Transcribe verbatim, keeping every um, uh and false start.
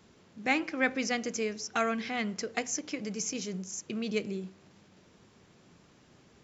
Bank representatives are on hand to execute the decisions immediately.